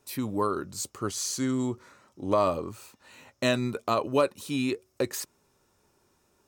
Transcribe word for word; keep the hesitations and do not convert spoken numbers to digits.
two words, pursue love. And uh, what he explains